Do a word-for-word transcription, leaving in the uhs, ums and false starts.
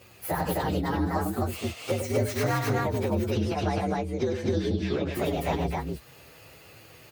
Sag den Namen aus, aus. Das wird fragen, auf den ich aber weiß, dürfen die Influencer ja gar nicht.